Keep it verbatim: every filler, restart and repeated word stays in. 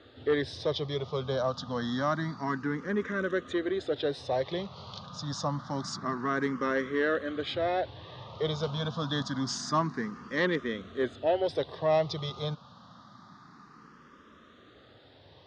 It is such a beautiful day out to go yachting or doing any kind of activity such as cycling. See some folks are riding by here in the shot. It is a beautiful day to do something, anything. It's almost a crime to be in